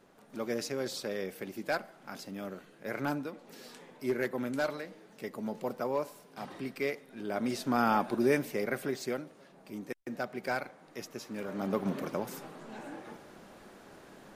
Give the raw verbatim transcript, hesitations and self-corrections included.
Lo que deseo es eh, felicitar al señor Hernando y recomendarle que como portavoz aplique la misma prudencia y reflexión que intenta aplicar este señor Hernando como portavoz.